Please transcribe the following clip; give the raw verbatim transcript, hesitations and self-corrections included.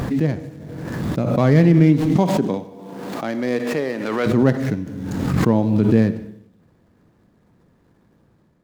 death, that by any means possible I may attain the resurrection from the dead.